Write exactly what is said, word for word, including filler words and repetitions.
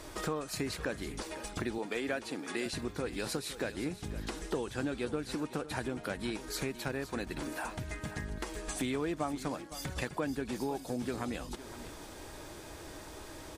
부터 세 시까지, 그리고 매일 아침 네 시부터 여섯 시까지, 또 저녁 여덟 시부터 자정까지 세 차례 보내드립니다. 비오에이 방송은 객관적이고 공정하며